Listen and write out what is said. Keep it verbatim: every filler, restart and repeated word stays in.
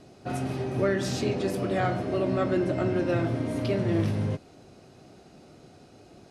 Where she just would have little nubbins under the skin there.